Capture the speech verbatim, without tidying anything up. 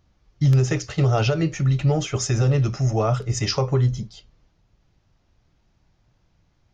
Il ne s'exprimera jamais publiquement sur ses années de pouvoir et ses choix politiques.